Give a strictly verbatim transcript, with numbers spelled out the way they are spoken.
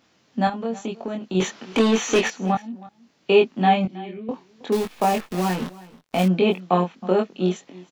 Number sequence is T six one eight nine zero two five Y and date of birth is